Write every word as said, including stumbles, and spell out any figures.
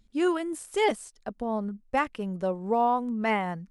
You insist upon backing the wrong man.